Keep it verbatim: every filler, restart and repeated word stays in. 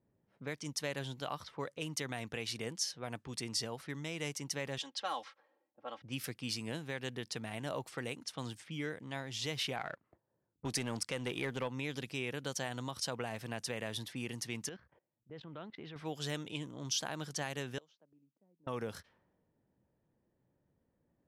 werd in tweeduizend acht voor één termijn president, waarna Poetin zelf weer meedeed in tweeduizend twaalf. En vanaf die verkiezingen werden de termijnen ook verlengd van vier naar zes jaar. Poetin ontkende eerder al meerdere keren dat hij aan de macht zou blijven na tweeduizend vierentwintig. Desondanks is er volgens hem in onstuimige tijden wel stabiliteit nodig.